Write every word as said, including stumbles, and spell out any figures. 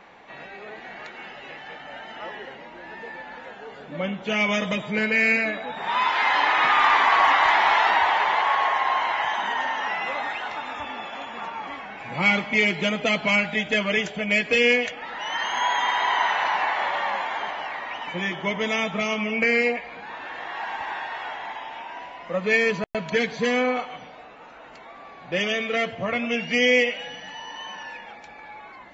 मंचावर बसलेले भारतीय जनता पार्टीचे वरिष्ठ नेते श्री गोपीनाथराव मुंडे, प्रदेश अध्यक्ष देवेंद्र फडणवीस जी,